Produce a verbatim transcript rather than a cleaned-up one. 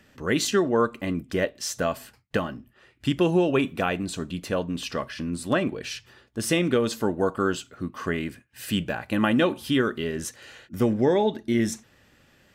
Brace your work and get stuff done. People who await guidance or detailed instructions languish. The same goes for workers who crave feedback. And my note here is the world is